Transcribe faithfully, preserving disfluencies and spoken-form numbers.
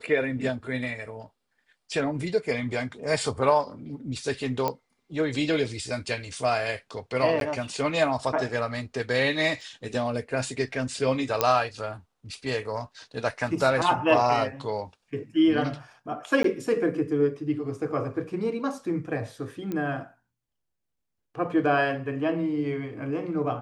che era in bianco e nero. C'era un video che era in bianco. Adesso però mi stai chiedendo. Io i video li ho visti tanti anni fa, ecco, però le Eh, canzoni erano fatte ma- veramente bene ed erano le classiche canzoni da live. Mi spiego? Cioè, da Ci cantare sta, sul beh, che, palco. che Mm? tirano. Ma sai, sai perché te- ti dico questa cosa? Perché mi è rimasto impresso fin proprio da- dagli anni, agli anni novanta